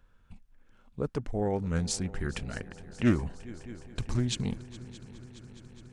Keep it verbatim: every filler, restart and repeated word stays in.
Let the poor old men sleep here tonight. Do, to please me.